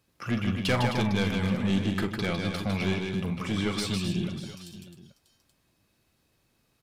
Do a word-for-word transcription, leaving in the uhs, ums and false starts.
Plus d'une quarantaine d'avions et hélicoptères étrangers, dont plusieurs civils.